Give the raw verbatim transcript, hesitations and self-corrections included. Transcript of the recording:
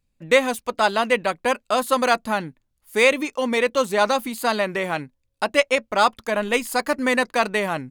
ਵੱਡੇ ਹਸਪਤਾਲਾਂ ਦੇ ਡਾਕਟਰ ਅਸਮਰੱਥ ਹਨ, ਫਿਰ ਵੀ ਉਹ ਮੇਰੇ ਤੋਂ ਜ਼ਿਆਦਾ ਫੀਸਾਂ ਲੈਂਦੇ ਹਨ ਅਤੇ ਇਹ ਪ੍ਰਾਪਤ ਕਰਨ ਲਈ ਸਖ਼ਤ ਮਿਹਨਤ ਕਰਦੇ ਹਨ।